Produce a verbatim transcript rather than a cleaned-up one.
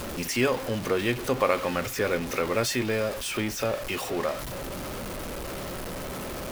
inició un proyecto para comerciar entre Basilea, Suiza y Jura.